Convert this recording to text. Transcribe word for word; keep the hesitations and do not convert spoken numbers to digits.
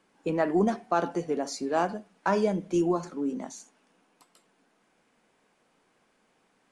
En algunas partes de la ciudad hay antiguas ruinas.